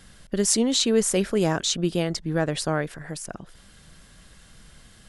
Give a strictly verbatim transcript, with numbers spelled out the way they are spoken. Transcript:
But as soon as she was safely out, she began to be rather sorry for herself.